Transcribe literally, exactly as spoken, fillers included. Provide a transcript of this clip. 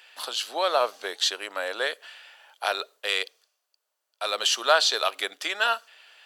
חשבו עליו בהקשרים האלה, על, על המשולש של ארגנטינה,